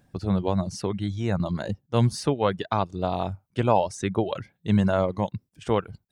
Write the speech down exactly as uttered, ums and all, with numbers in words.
på tunnelbanan såg igenom mig. De såg alla glas igår i mina ögon. Förstår du?